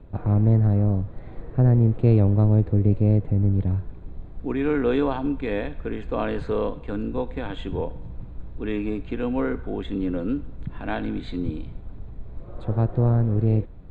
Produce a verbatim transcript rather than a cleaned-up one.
아멘하여 하나님께 영광을 돌리게 되느니라. 우리를 너희와 함께 그리스도 안에서 견고케 하시고 우리에게 기름을 부으신 이는 하나님이시니 저가 또한 우리의